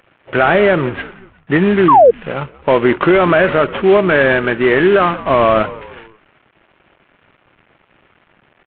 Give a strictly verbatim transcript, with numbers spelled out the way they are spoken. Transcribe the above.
plejehjemmet, Lindely, ja, hvor vi kører masser af ture med, med de ældre, og